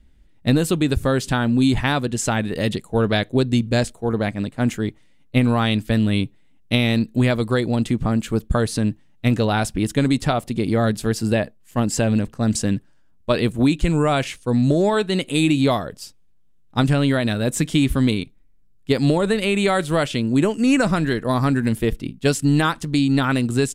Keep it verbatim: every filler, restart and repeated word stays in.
And this will be the first time we have a decided edge at quarterback with the best quarterback in the country in Ryan Finley. And we have a great one two punch with Person and Gillespie. It's going to be tough to get yards versus that front seven of Clemson. But if we can rush for more than eighty yards, I'm telling you right now, that's the key for me. Get more than eighty yards rushing. We don't need one hundred or one hundred fifty, just not to be non-existent.